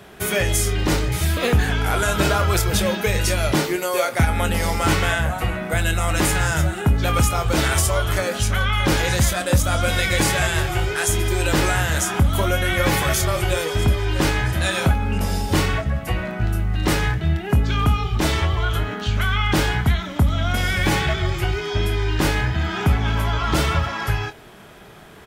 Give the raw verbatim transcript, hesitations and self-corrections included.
I learned that I was with your bitch. Yeah. You know I got money on my mind, grinding all the time, never stopping, that's okay. Haters try to stop a nigga shine. I see through the blinds, cooler than your first slow day. Yeah.